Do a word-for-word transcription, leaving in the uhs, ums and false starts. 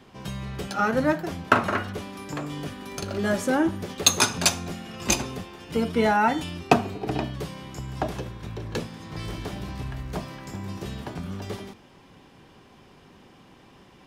अदरक, लहसुन ते प्याज